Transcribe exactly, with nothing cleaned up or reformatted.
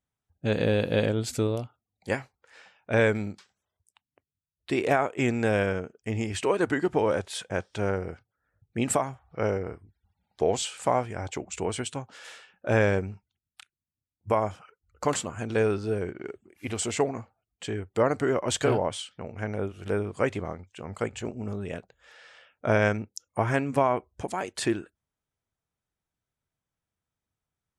af, af alle steder. Ja. Um, det er en, uh, en historie, der bygger på, at, at uh, min far, uh, vores far, jeg har to storesøstre, uh, var kunstner. Han lavede uh, illustrationer til børnebøger og skrev ja. også nogle. Han havde lavet rigtig mange, omkring to hundrede i alt. Um, og han var på vej til